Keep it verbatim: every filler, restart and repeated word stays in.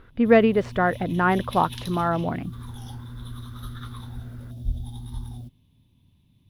Be ready to start at nine o'clock tomorrow morning.